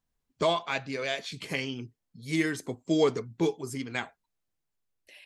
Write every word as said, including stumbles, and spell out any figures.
thought idea actually came years before the book was even out.